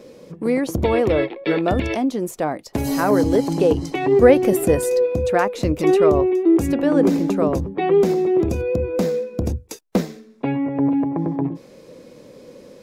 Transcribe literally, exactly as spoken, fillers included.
rear spoiler, remote engine start, power lift gate, brake assist, traction control, stability control.